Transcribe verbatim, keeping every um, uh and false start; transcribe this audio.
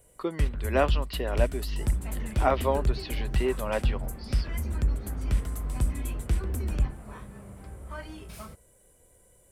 commune de L'Argentière-la-Bessée, avant de se jeter dans la Durance.